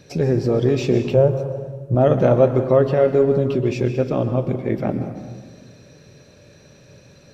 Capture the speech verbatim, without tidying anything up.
مثل هزاره شرکت مرا دعوت به کار کرده بودند که به شرکت آنها بپیوندم.